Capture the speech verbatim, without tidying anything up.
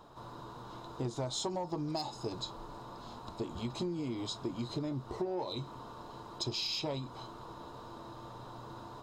Is there some other method that you can use, that you can employ to shape